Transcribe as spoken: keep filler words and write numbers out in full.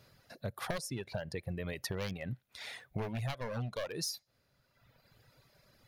across the Atlantic and the Mediterranean, where we have our own goddess,